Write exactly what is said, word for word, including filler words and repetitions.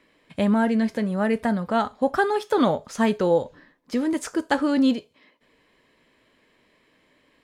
えー、周りの人に言われたのが、他の人のサイトを自分で作った風に